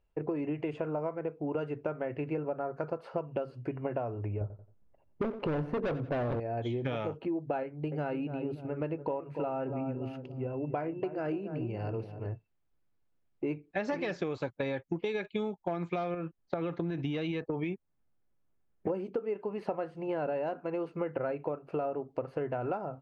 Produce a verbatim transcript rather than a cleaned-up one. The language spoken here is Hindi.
मेरे को इरिटेशन लगा, मैंने पूरा जितना मटेरियल बना रखा था सब डस्टबिन में डाल दिया। तो कैसे बनता है यार ये, अच्छा। मतलब कि वो बाइंडिंग आई नहीं उसमें, मैंने कॉर्नफ्लावर भी यूज किया, वो बाइंडिंग आई नहीं यार उसमें। एक ऐसा कैसे हो सकता है यार, टूटेगा क्यों कॉर्नफ्लावर अगर तुमने दिया ही है तो भी? वही तो मेरे को भी समझ नहीं आ रहा यार। मैंने उसमें ड्राई कॉर्नफ्लावर ऊपर से डाला,